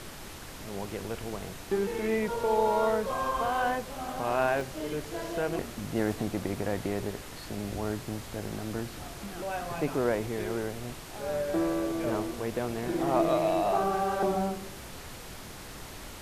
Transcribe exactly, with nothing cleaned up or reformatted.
And we'll get Little Wayne. Two, three, four, five, five, six, seven. Do you ever think it'd be a good idea to sing words instead of numbers? No. I think we're right here. Are we right here? No, way down there. Uh,